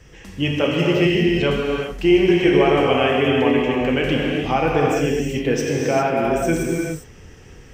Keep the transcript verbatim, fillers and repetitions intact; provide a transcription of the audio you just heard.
ये तभी दिखेगी जब केंद्र के द्वारा बनाई गई मॉनिटरिंग कमेटी भारत एनसीईआरटी की टेस्टिंग का एनालिसिस